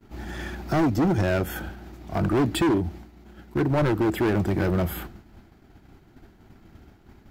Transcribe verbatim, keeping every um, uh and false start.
I do have, on grid two, grid one or grid three, I don't think I have enough